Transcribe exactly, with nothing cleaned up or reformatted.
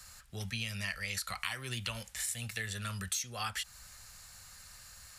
will be in that race car. I really don't think there's a number two option.